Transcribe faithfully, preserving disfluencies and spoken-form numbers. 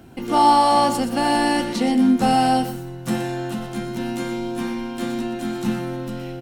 It was a virgin birth.